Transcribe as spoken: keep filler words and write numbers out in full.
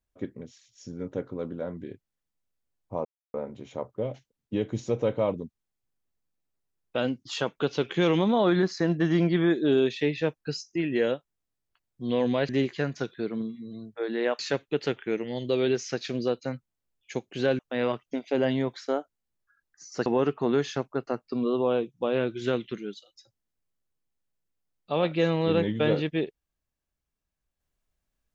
etmez. Sizin takılabilen bir par bence şapka. Yakışsa takardım. Ben şapka takıyorum ama öyle senin dediğin gibi e, şey şapkası değil ya. Normal değilken takıyorum. Böyle yap şapka takıyorum. Onda böyle saçım zaten çok güzel yapmaya vaktim falan yoksa saç kabarık oluyor. Şapka taktığımda da baya, baya güzel duruyor zaten. Ama genel E, Ne olarak güzel. bence bir